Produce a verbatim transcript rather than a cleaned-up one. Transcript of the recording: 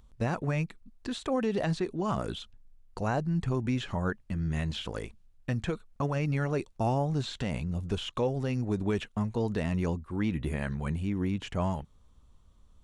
That wink, distorted as it was, gladdened Toby's heart immensely, and took away nearly all the sting of the scolding with which Uncle Daniel greeted him when he reached home.